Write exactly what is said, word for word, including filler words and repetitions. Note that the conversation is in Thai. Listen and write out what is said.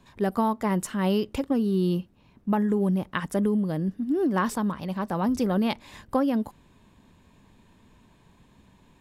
แล้วก็การใช้เทคโนโลยีบอลลูนเนี่ยอาจจะดูเหมือนล้าสมัยนะคะแต่ว่าจริงๆแล้วเนี่ยก็ยัง